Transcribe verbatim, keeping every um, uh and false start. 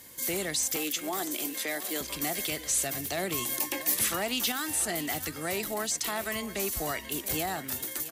Theater Stage one in Fairfield, Connecticut, seven thirty. Freddie Johnson at the Gray Horse Tavern in Bayport, eight p.m.